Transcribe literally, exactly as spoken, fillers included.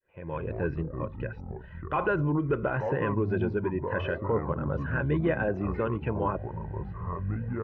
حمایت از این پادکست. قبل از ورود به بحث امروز اجازه بدید تشکر کنم از همه عزیزانی که محب...